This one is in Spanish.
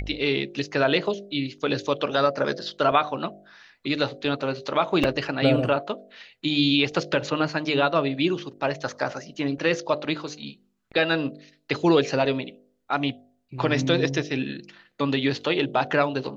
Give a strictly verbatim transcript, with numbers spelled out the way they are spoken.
eh, les queda lejos y fue, les fue otorgada a través de su trabajo, ¿no? Ellos las obtienen a través de su trabajo y las dejan ahí claro. un rato, y estas personas han llegado a vivir, usurpar estas casas, y tienen tres, cuatro hijos y ganan, te juro, el salario mínimo. A mí, con mm. esto, este es el donde yo estoy, el background de donde